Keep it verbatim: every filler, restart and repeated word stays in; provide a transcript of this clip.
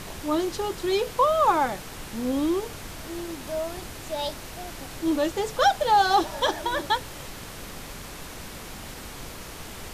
One, two, three, four. Um, um, dois, três, quatro. Um, dois, três, quatro.